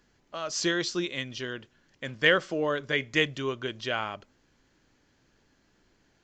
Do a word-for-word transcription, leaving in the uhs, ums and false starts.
uh, seriously injured, and therefore they did do a good job.